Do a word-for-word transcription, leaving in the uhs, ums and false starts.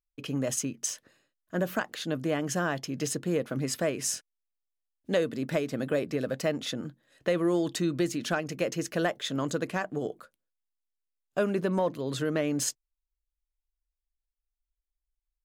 taking their seats, and a fraction of the anxiety disappeared from his face. Nobody paid him a great deal of attention. They were all too busy trying to get his collection onto the catwalk. Only the models remained